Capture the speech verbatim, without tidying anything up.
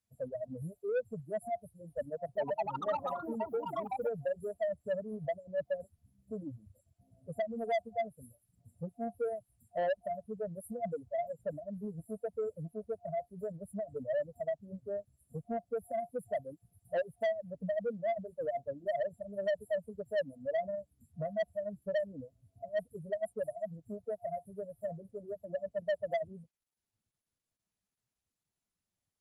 तैयार नहीं, एक जैसा तस्लीम करने पर तैयार नहीं, को दूसरे दर्जे का शहरी बनाने पर तुली हुई है। इस्लामी मज़ाक़ का सुनना हुकूक तहफ़्फ़ुज़ मुस्लिम बिल का इस्तेमाल भी हुकूक हुकूक तहफ़्फ़ुज़ मुस्लिम बिल है, यानी ख़वातीन के हुकूक के तहफ़्फ़ुज़ का बिल और इसका मुतबादिल नया बिल तैयार कर लिया है। इस्लामी मज़ाक़ काउंसिल के चेयरमैन मौलाना मोहम्मद खान खुरानी ने आज इजलास के बाद हुकूक तहफ़्फ़ुज़ मुस्लिम बिल के लिए तैयार करदा तजावीज़